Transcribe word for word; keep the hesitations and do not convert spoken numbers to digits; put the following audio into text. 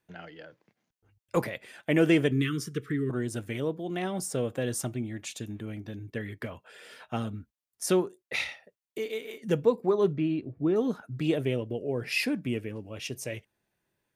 out yet. Okay. I know they've announced that the pre-order is available now, so if that is something you're interested in doing, then there you go. Um, so i i the book will it be will be available or should be available, I should say,